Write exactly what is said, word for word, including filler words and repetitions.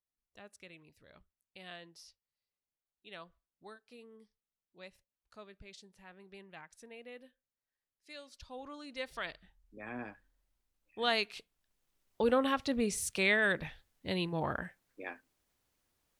That's getting me through. And, you know, working with COVID patients having been vaccinated feels totally different. Yeah. Like, we don't have to be scared anymore. Yeah.